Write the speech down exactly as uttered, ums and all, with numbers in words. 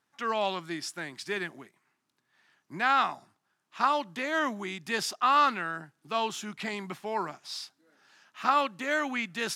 after all of these things, didn't we? Now, how dare we dishonor those who came before us? How dare we dishonor